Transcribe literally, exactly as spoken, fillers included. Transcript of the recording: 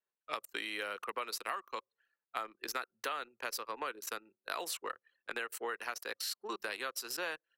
of the uh, korbanos that are cooked um, is not done Pesach HaMoed, it's done elsewhere, and therefore it has to exclude that Yatzeh Zeh